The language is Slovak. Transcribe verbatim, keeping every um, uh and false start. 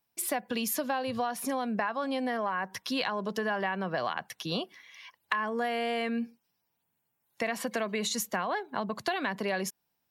sa plísovali vlastne len bavlnené látky, alebo teda ľanové látky, ale teraz sa to robí ešte stále? Alebo ktoré materiály